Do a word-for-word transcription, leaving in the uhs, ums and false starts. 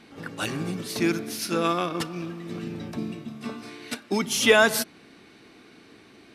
к больным сердцам. Участь